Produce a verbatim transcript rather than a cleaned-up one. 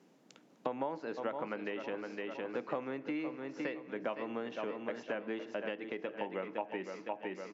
Amongst its recommendations, the committee said the government should establish a dedicated program office.